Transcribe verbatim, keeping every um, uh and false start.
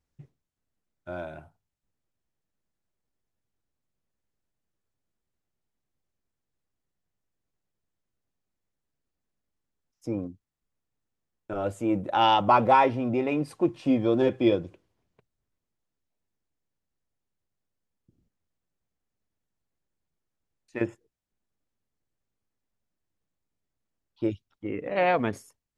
É. Sim. Então, assim, a bagagem dele é indiscutível, né, Pedro? Cês- que- que- É, mas